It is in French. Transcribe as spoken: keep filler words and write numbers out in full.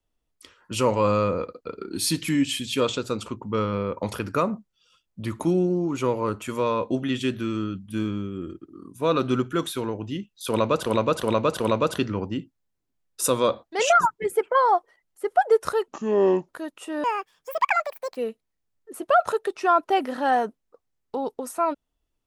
Genre, euh, euh, si tu, si tu achètes un truc bah, entrée de gamme, du coup, genre, tu vas obliger de, de, voilà, de le plug sur l'ordi, sur la batterie, sur la batterie, sur la batterie, sur la batterie de l'ordi. Ça va. Mais non, mais c'est pas, c'est pas des trucs euh, que tu... Ok. C'est pas un truc que tu intègres euh, au, au sein.